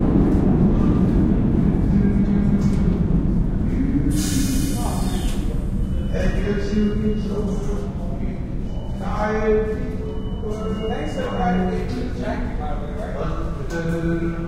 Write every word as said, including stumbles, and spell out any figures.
Thanks, everybody. Check.